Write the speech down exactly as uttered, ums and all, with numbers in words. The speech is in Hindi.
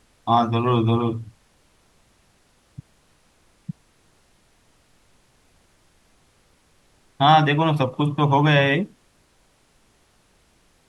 हाँ जरूर जरूर। हाँ देखो ना, सब कुछ तो हो गया है।